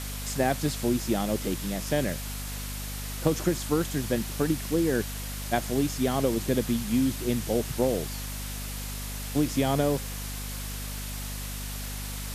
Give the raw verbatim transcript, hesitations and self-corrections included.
snaps is Feliciano taking at center. Coach Chris Foerster's been pretty clear that Feliciano is going to be used in both roles. Feliciano